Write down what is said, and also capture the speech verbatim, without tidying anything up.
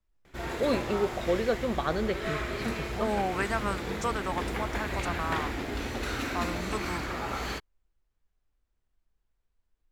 어 이거 거리가 좀 많은데 괜찮겠어? 어, 왜냐면 운전을 너가 두 번 탈 거잖아. 나는 운전도